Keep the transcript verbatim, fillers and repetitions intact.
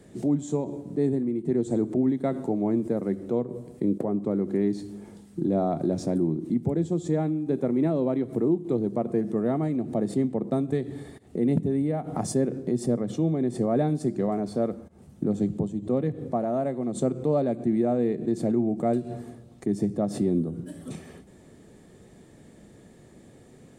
Impulso desde el Ministerio de Salud Pública como ente rector en cuanto a lo que es la, la salud. Y por eso se han determinado varios productos de parte del programa y nos parecía importante en este día hacer ese resumen, ese balance que van a hacer los expositores para dar a conocer toda la actividad de, de salud bucal que se está haciendo.